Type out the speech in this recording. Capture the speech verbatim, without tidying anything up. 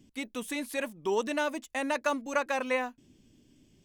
ਕੀ ਤੁਸੀਂ ਸਿਰਫ਼ ਦੋ ਦਿਨਾਂ ਵਿੱਚ ਇੰਨਾ ਕੰਮ ਪੂਰਾ ਕਰ ਲਿਆ?